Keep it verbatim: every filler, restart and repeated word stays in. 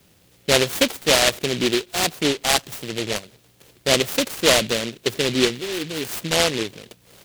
Now the sixth jaw is going to be the absolute opposite of the one. Now the sixth jaw bend is going to be a very, very small movement.